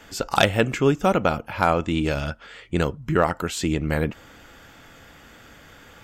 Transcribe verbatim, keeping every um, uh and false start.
So I hadn't really thought about how the, uh, you know, bureaucracy and management